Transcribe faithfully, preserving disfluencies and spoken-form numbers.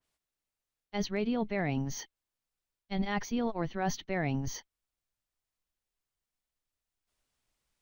as radial bearings and axial or thrust bearings.